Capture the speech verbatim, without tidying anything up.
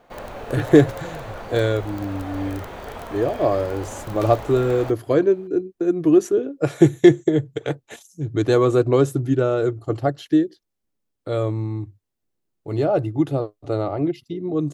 ähm, ja, es man hatte eine Freundin in in Brüssel, mit der man seit Neuestem wieder im Kontakt steht. Ähm, und ja, die Gute hat dann angeschrieben und